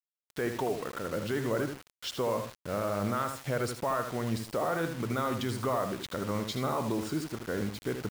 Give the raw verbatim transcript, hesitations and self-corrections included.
takeover, когда Джей говорит, что uh, нас had a spark when you started, but now just garbage. Когда он начинал, был с искоркой, и теперь ты